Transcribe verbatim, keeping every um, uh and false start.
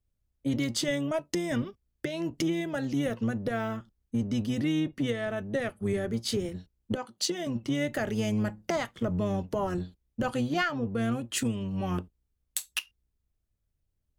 Idye ceng matin piny tye malyet mada i digiri pyeradek wiye abicel dok ceng tye ka ryeny matek labongo pol dok yamo bene ocung mot.